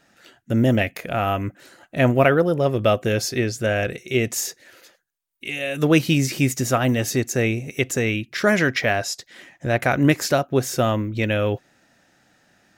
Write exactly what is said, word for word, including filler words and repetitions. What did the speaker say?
the Mimic. Um, and what I really love about this is that it's uh, the way he's he's designed this. It's a it's a treasure chest that got mixed up with some, you know,